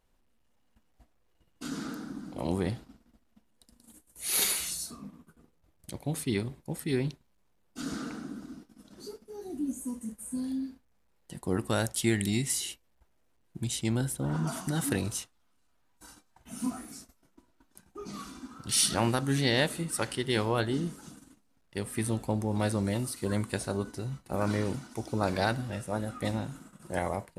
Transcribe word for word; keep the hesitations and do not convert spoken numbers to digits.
Vamos ver. Eu confio, confio, hein? De acordo com a tier list, Mishimas estão na frente. Ixi, é um W G F, só que ele errou ali. Eu fiz um combo mais ou menos, que eu lembro que essa luta tava meio um pouco lagada, mas vale a pena gravar porque